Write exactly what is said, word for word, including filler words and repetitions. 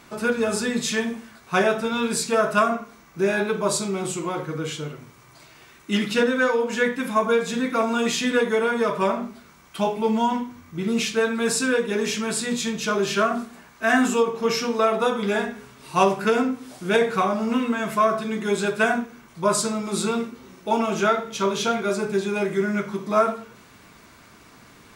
Tır yazı için hayatını riske atan değerli basın mensubu arkadaşlarım, ilkeli ve objektif habercilik anlayışıyla görev yapan, toplumun bilinçlenmesi ve gelişmesi için çalışan, en zor koşullarda bile halkın ve kanunun menfaatini gözeten basınımızın on Ocak Çalışan Gazeteciler Günü'nü kutlar.